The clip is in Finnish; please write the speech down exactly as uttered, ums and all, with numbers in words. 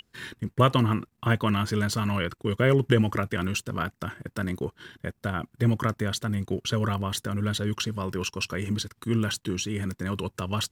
Niin Platonhan aikoinaan silleen sanoi, että joka ei ollut demokratian ystävä, että, että, niin kuin, että demokratiasta niin kuin seuraava aste on yleensä yksinvaltius, koska ihmiset kyllästyy siihen, että ne joutuu ottaa vasta,